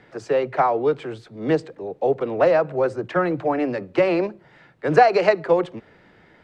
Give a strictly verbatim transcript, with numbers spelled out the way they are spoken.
To say Kyle Witzer's missed open layup was the turning point in the game. Gonzaga head coach